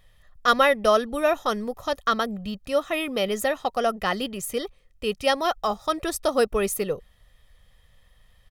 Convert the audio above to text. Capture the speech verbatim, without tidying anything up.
আমাৰ দলবোৰৰ সন্মুখত আমাক দ্বিতীয় শাৰীৰ মেনেজাৰসকলক গালি দিছিল তেতিয়া মই অসন্তুষ্ট হৈ পৰিছিলোঁ।